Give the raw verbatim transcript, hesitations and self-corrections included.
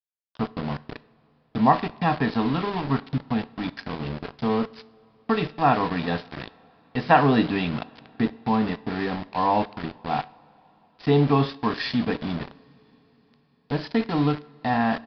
crypto market. The market cap is a little over two point three trillion dollars, so it's pretty flat over yesterday. It's not really doing much. Bitcoin, Ethereum are all pretty flat. Same goes for Shiba Inu. Let's take a look at